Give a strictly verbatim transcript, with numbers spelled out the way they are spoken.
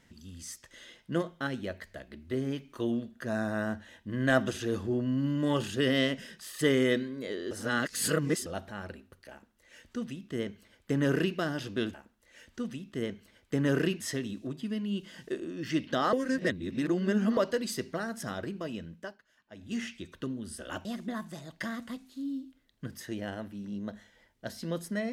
jíst. No a jak tak jde, kouká na břehu moře se za krmy zlatá rybka. To víte, ten rybář byl, to víte, ten ryb celý udivený, že táhle a tady se plácá ryba jen tak a ještě k tomu zlatá. Jak byla velká, tatí? No co já vím, asi moc ne.